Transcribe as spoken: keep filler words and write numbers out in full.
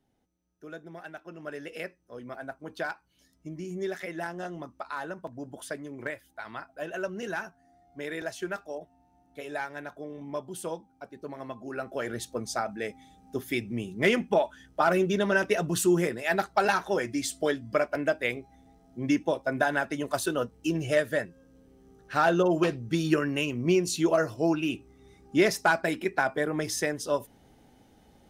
Tulad ng mga anak ko nung maliliit, o yung mga anak mo tsa, hindi nila kailangang magpaalam pagbubuksan yung ref, tama? Dahil alam nila, may relasyon ako, kailangan akong mabusog, at ito mga magulang ko ay responsable to feed me. Ngayon po, para hindi naman natin abusuhin, eh anak pala ako eh, di spoiled brat ang dating, hindi po, tandaan natin yung kasunod, in heaven, hallowed be your name, means you are holy. Yes, tatay kita, pero may sense of